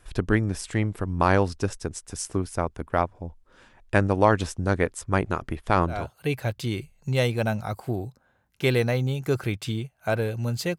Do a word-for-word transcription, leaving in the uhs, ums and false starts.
to bring the stream from miles distance to sluice out the gravel, and the largest nuggets might not be found. रैखाथि, न्याय गोनां आखु, गेलेनायनि गोख्रैथि आरो मोनसे